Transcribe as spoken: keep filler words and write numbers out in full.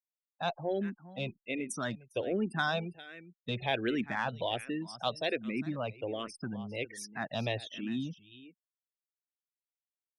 at home, at home. And, and it's like and it's the like only time, time they've had really they've bad, had really losses, bad losses outside of outside maybe of like maybe the loss like to the Knicks, Knicks at M S G.